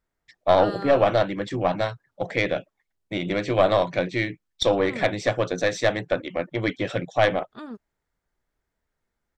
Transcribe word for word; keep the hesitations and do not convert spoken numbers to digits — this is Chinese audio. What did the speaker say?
啊，我不要玩了，你们去玩呐，OK 的，你你们去玩哦，可能去周围看嗯一下，或者在下面等你们，因为也很快嘛。嗯